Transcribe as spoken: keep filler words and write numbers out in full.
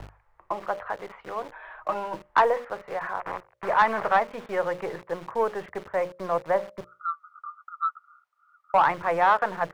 unserer Tradition und alles, was wir haben. Die einunddreißigjährige ist im kurdisch geprägten Nordwesten. Vor ein paar Jahren hat